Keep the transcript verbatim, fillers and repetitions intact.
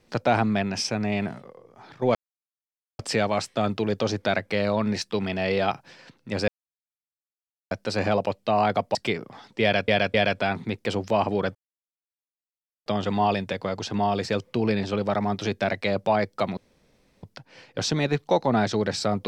tähän mennessä, niin Ruotsia vastaan tuli tosi tärkeä onnistuminen ja, ja se, että se helpottaa aika paljon. Tiedät, tiedät, tiedetään, mitkä sun vahvuudet on se maalinteko ja kun se maali sieltä tuli, niin se oli varmaan tosi tärkeä paikka, mutta jos sä mietit kokonaisuudessaan